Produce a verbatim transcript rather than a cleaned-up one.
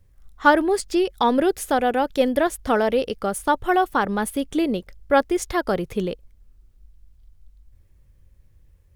ହରମୁସଜୀ ଅମୃତସରର କେନ୍ଦ୍ରସ୍ଥଳରେ ଏକ ସଫଳ pharmacy clinic ପ୍ରତିଷ୍ଠା କରିଥିଲେ ।